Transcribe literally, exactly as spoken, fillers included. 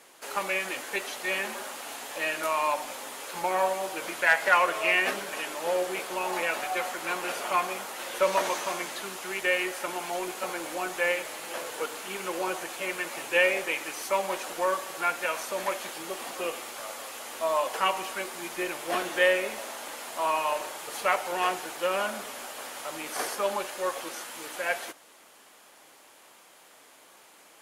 come in and pitched in, and um, tomorrow they'll be back out again, and all week long we have the different members coming. Some of them are coming two, three days, some of them are only coming one day, but even the ones that came in today, they did so much work, knocked out so much. You can look at the uh, accomplishment we did in one day. Uh, the flaperons are done. I mean, so much work was, was actually